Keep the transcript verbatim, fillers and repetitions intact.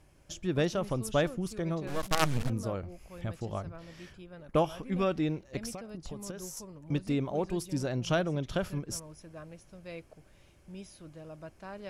Spiel, welcher von zwei Fußgängern überfahren werden soll. Hervorragend. Doch über den exakten Prozess, mit dem Autos diese Entscheidungen treffen, ist